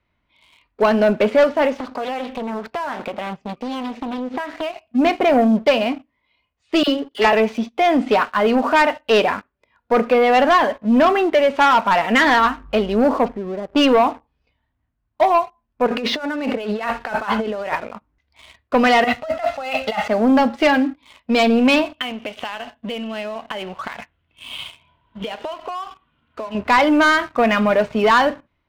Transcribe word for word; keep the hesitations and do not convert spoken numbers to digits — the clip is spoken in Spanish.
Cuando empecé a usar esos colores que me gustaban, que transmitían ese mensaje, me pregunté si la resistencia a dibujar era porque de verdad no me interesaba para nada el dibujo figurativo o porque yo no me creía capaz de lograrlo. Como la respuesta fue la segunda opción, me animé a empezar de nuevo a dibujar. De a poco, con calma, con amorosidad,